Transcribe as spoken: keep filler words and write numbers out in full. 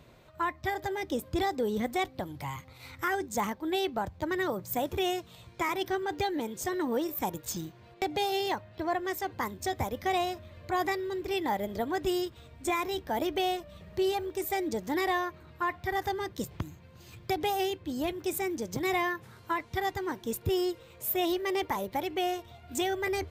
अठरतम किस्तिर दुई हजार टंका आउ जहाकु नै वर्तमान वेबसाइट रे तारीख मध्य मेंशन होई सारिछि। तेबे ए अक्टोबर मास पाँच तारिख रे प्रधानमंत्री नरेंद्र मोदी जारी करिबे पीएम किसान योजनार अठरतम किस्ती। तेबे ए पीएम किसान योजनार अठरतम किस्ती सेही माने पाई परिबे जे माने